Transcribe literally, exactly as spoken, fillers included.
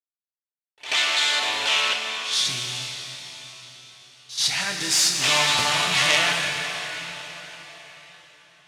She, she had this long blonde hair.